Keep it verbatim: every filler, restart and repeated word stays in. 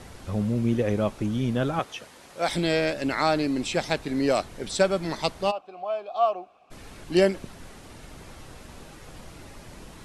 هموم العراقيين العطشة. احنا نعاني من شحة المياه بسبب محطات المياه الآرو، لأن